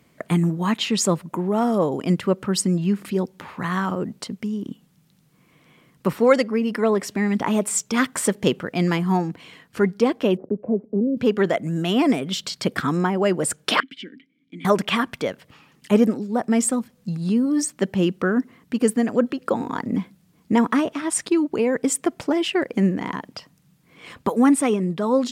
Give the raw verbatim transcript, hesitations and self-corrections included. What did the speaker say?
and watch yourself grow into a person you feel proud to be. Before the Greedy Girl experiment, I had stacks of paper in my home for decades because any paper that managed to come my way was captured and held captive. I didn't let myself use the paper because then it would be gone. Now I ask you, where is the pleasure in that? But once I indulged